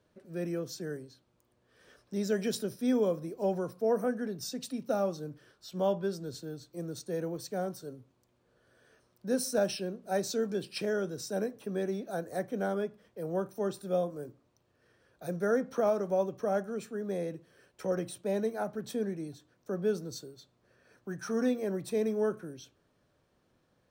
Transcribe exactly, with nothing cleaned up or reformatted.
video series. These are just a few of the over four hundred sixty thousand small businesses in the state of Wisconsin. This session, I served as chair of the Senate Committee on Economic and Workforce Development. I'm very proud of all the progress we made toward expanding opportunities for businesses, recruiting and retaining workers,